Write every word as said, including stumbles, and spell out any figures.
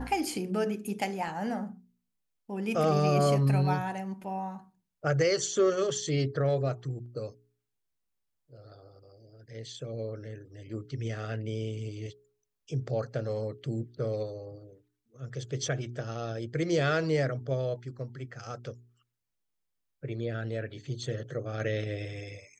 Anche il cibo di- italiano, o lì ti riesci a Um, trovare un po'. Adesso si trova tutto. Eh, adesso nel- negli ultimi anni importano tutto, anche specialità. I primi anni era un po' più complicato. I primi anni era difficile trovare